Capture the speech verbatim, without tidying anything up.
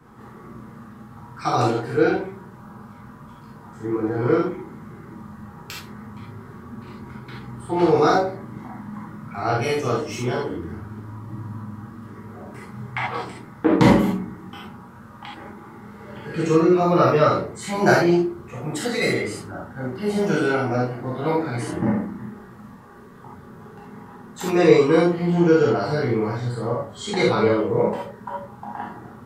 카바노틀은 이 문제는 소모만 강하게 해주시면 됩니다. 이렇게 조립하고 나면 책날이 조금 처지게 되어 있습니다. 그럼 텐션 조절을 한번 해보도록 하겠습니다. 측면에 있는 텐션 조절 나사를 이용하셔서 시계 방향으로